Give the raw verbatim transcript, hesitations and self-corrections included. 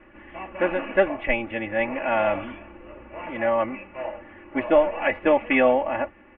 doesn't doesn't change anything. Um, you know, I'm we still I still feel uh,